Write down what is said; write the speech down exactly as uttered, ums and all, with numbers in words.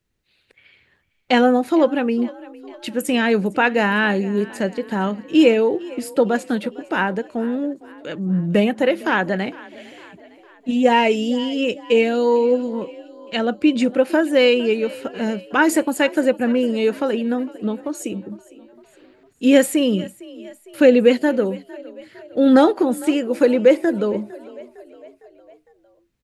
Ela não falou pra mim, tipo assim, ah, eu vou pagar e etc e tal. E eu estou bastante ocupada com, eh, bem atarefada, né? E aí eu, ela pediu pra eu fazer e aí eu, fa- eh, ah, você consegue fazer pra mim? E aí eu falei, não, não consigo. E assim, foi libertador. Um não consigo foi libertador.